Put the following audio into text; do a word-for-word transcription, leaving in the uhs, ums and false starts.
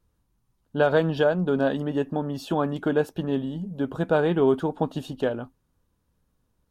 La reine Jeanne donna immédiatement mission à Nicola Spinelli de préparer le retour pontifical.